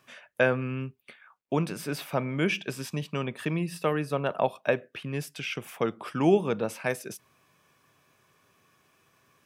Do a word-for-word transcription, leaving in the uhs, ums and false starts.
Ähm, und es ist vermischt, es ist nicht nur eine Krimi-Story, sondern auch alpinistische Folklore. Das heißt, es